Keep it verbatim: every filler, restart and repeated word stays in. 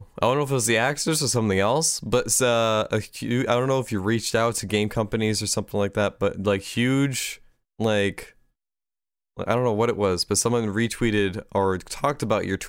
I don't know if it was the Axis or something else, but uh, a, I don't know if you reached out to game companies or something like that, but like huge, like, I don't know what it was, but someone retweeted or talked about your tweet